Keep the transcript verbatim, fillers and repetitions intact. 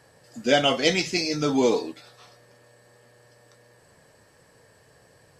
than of anything in the world.